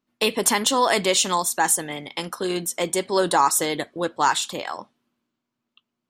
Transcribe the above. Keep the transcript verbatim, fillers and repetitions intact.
A potential additional specimen includes a diplodocid whiplash tail.